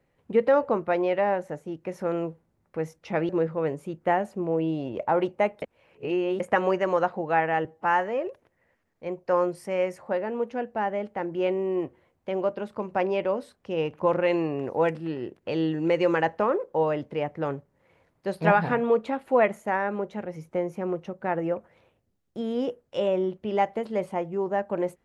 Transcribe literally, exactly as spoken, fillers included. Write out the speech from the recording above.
Yo tengo compañeras así que son pues chavitas muy jovencitas, muy ahorita que, eh, está muy de moda jugar al pádel, entonces juegan mucho al pádel. También tengo otros compañeros que corren o el, el medio maratón o el triatlón. Entonces trabajan Ajá. mucha fuerza, mucha resistencia, mucho cardio y el pilates les ayuda con